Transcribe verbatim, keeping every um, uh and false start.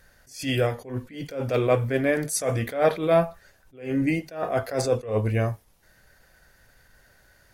Zia, colpita dall'avvenenza di Carla, la invita a casa propria.